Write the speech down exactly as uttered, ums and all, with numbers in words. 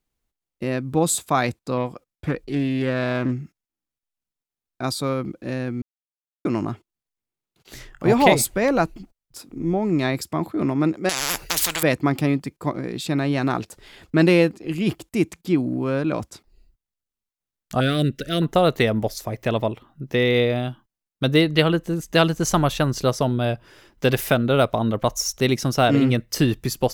eh, bossfighter p- i eh, alltså eh, expansionerna. Och jag okay. har spelat många expansioner, men, men alltså, du vet, man kan ju inte ko- känna igen allt. Men det är ett riktigt god eh, låt. Ja, jag, ant- jag antar att det är en bossfight i alla fall. Det, men det, det, har lite, det har lite samma känsla som eh, The Defender där på andra plats. Det är liksom så här, mm. ingen typisk boss